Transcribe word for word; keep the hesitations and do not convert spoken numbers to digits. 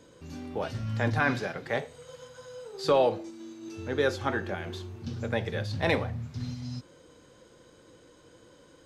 what, ten times that, okay? So maybe that's a hundred times. I think it is. Anyway.